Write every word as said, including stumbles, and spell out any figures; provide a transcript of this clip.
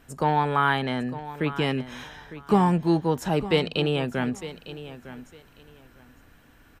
go online and freaking go on Google, type in Enneagrams.